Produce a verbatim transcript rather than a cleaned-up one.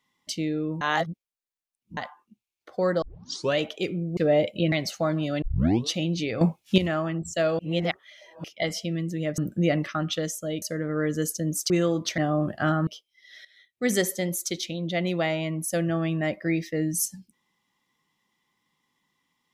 to add that portal, like it to it, you know, transform you and change you, you know, and so you know, as humans, we have the unconscious, like sort of a resistance to, you know, um, resistance to change anyway. And so knowing that grief is